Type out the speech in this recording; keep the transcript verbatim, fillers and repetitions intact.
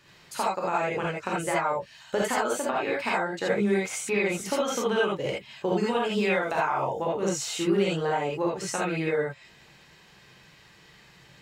talk about it when it comes out. But tell us about your character and your experience. Tell us a little bit, but we want to hear about what was shooting like. What was some of your